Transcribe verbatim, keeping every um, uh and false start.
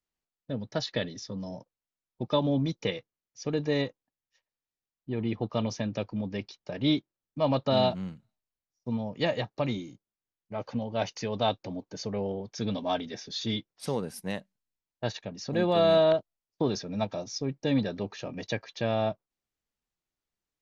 でも確かにその、他も見て、それでより他の選択もできたり、まあまうんうた、ん。その、いや、やっぱり酪農が必要だと思ってそれを継ぐのもありですし、そうですね。確かにそれ本当に。は、そうですよね。なんかそういった意味では読書はめちゃくちゃ